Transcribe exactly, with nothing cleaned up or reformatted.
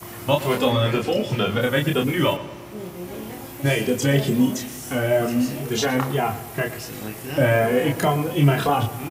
Wat wordt dan de volgende? Weet je dat nu al? Nee, dat weet je niet. Um, er zijn, ja, kijk, uh, ik kan in mijn glazen